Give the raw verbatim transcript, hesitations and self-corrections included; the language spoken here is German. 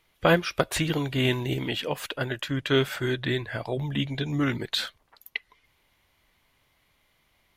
Beim Spazierengehen nehme ich oft eine Tüte für den herumliegenden Müll mit.